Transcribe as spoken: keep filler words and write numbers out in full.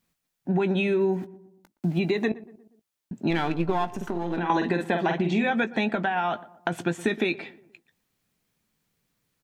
when you you didn't, you know, you go off to school and all that good stuff, like, did you ever think about a specific